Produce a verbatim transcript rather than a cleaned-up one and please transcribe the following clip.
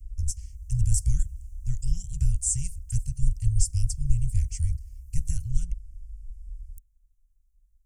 And the best part? They're all about safe, ethical, and responsible manufacturing. Get that lug...